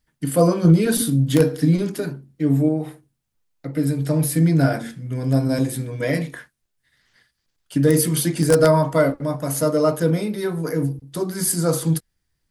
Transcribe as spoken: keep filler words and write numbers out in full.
E falando nisso, dia trinta eu vou apresentar um seminário no- na análise numérica, que daí se você quiser dar uma, pa- uma passada lá também, eu, eu- todos esses assuntos